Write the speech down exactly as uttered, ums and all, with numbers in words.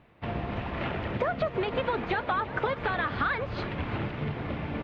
Don't just make people jump off cliffs on a hunch!